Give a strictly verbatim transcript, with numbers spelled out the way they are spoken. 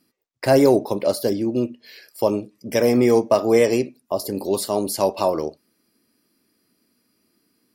Caio kommt aus der Jugend von Grêmio Barueri aus dem Großraum São Paulo.